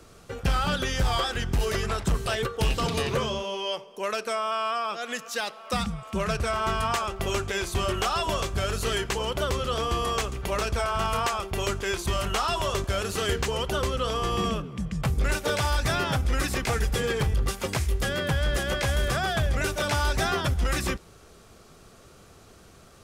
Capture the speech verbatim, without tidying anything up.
గాలి ఆరిపోయిన చుట్టైపోతావు రో కొడకా అని చెత్త కొడకా కోటేశ్వరరావు కరుసైపోతావు రో కొడకా కోటేశ్వరరావు కరుసైపోతావు రో మిడతలాగా మిడిసి పడితే